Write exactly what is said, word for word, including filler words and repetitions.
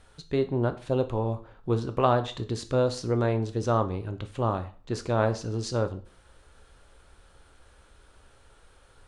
beaten at Philiphaugh, was obliged to disperse the remains of his army and to fly, disguised as a servant.